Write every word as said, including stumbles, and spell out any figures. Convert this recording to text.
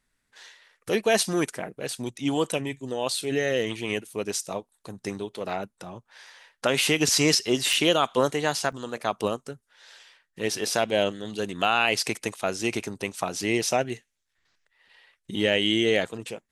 Então ele conhece muito, cara, conhece muito. E o outro amigo nosso, ele é engenheiro florestal, quando tem doutorado e tal. Então ele chega assim, eles eles cheiram a planta e já sabe o nome daquela planta. Eles, eles sabem o nome dos animais, o que que tem que fazer, o que que não tem que fazer, sabe? E aí, é, quando a gente